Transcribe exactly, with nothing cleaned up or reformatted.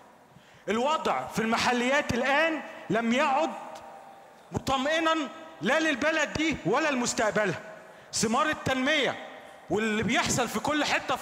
الوضع في المحليات الآن لم يعد مطمئنا لا للبلد دي ولا لمستقبلها. ثمار التنمية واللي بيحصل في كل حتة